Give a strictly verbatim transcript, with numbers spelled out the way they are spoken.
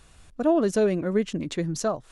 But all is owing originally to himself.